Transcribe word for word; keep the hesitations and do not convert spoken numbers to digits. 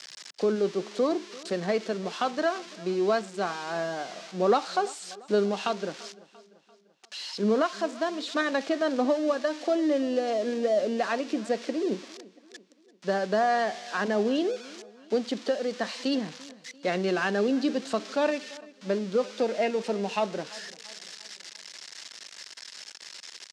كل دكتور في نهاية المحاضرة بيوزع ملخص للمحاضرة. الملخص ده مش معنى كده ان هو ده كل اللي عليك تذاكريه، ده ده عناوين وانت بتقري تحتيها. يعني العناوين دي بتفكرك بالدكتور قاله في المحاضرة.